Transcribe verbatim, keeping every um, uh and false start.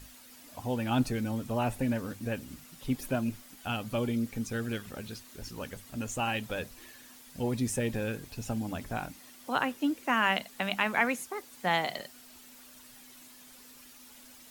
holding on to, and the, the last thing that that keeps them uh, voting conservative. I just this is like a, an aside, but what would you say to to someone like that? Well, I think that I mean I, I respect that